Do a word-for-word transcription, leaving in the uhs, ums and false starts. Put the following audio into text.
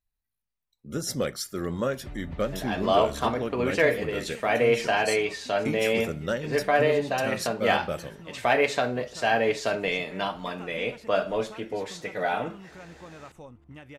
This makes the remote Ubuntu I love Comic Palooza. It is Friday, Saturday, Sunday. Is it Friday, Saturday, Sunday? Yeah, button. It's Friday, Sunday, Saturday, Sunday, not Monday. But most people stick around.